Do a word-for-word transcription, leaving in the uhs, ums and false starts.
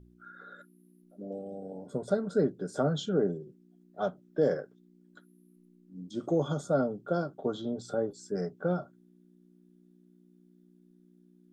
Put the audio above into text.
あの、その債務整理ってさん種類あって、自己破産か個人再生か